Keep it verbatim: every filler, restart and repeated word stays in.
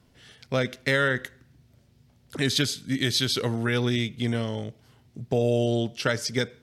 like Eric is just, it's just a really, you know, bold, tries to get